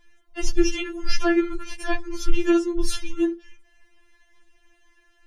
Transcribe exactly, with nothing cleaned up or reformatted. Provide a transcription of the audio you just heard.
Es bestehen Umsteigemöglichkeiten zu diversen Buslinien.